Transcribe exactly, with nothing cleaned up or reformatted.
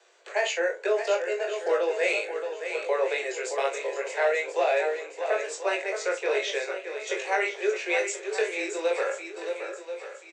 Pressure built up in the portal vein. The portal vein is responsible for carrying blood from the splanchnic circulation to carry nutrients to feed the liver.